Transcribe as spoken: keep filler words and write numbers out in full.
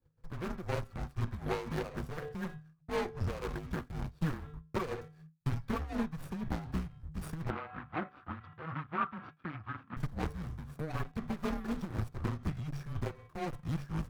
Issues